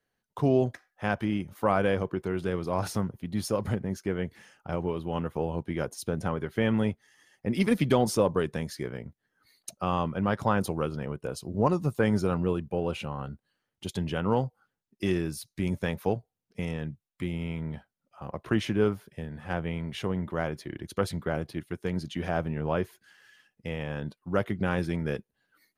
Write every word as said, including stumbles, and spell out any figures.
Cool. Happy Friday. Hope your Thursday was awesome. If you do celebrate Thanksgiving, I hope it was wonderful. I hope you got to spend time with your family. And even if you don't celebrate Thanksgiving, um, and my clients will resonate with this, one of the things that I'm really bullish on just in general is being thankful and being uh, appreciative and having, showing gratitude, expressing gratitude for things that you have in your life, and recognizing that